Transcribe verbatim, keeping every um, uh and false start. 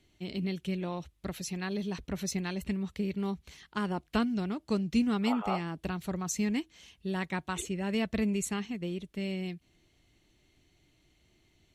en el que los profesionales, las profesionales tenemos que irnos adaptando, ¿no? Continuamente Ajá. a transformaciones, la capacidad de aprendizaje, de irte